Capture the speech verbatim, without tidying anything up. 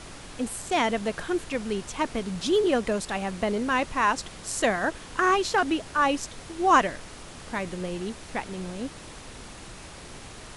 Instead of the comfortably tepid, genial ghost I have been in my past, sir, I shall be iced water, cried the lady, threateningly.